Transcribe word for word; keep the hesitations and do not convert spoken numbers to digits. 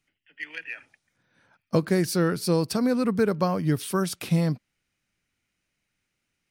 to be with him. Okay, sir. So tell me a little bit about your first camp.